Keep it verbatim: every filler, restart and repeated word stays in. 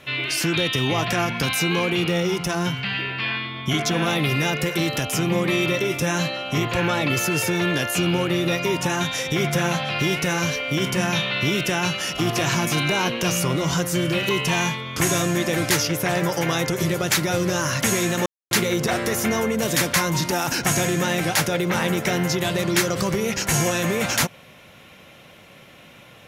すべて分かったつもりでいた。一丁前になっていたつもりでいた。一歩前に進んだつもりでいた。いたいたいたいたいたはずだった、そのはずでいた。普段見てる景色さえもお前といれば違うな。綺麗なもの綺麗だって素直になぜか感じた。当たり前が当たり前に感じられる喜び、微笑み。